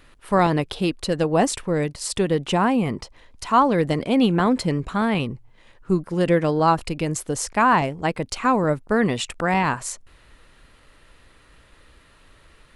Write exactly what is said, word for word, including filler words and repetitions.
For on a cape to the westward stood a giant, taller than any mountain pine, who glittered aloft against the sky like a tower of burnished brass.